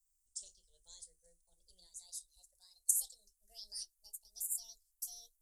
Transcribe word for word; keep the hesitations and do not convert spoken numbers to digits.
Technical Advisory Group on Immunisation has provided the second green light that's been necessary to